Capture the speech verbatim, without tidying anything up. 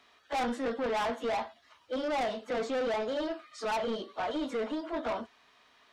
更是不了解。因为这些原因，所以我一直听不懂